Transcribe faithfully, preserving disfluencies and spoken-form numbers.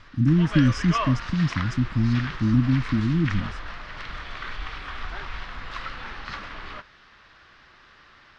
and those who assist this process are called liberal theologians.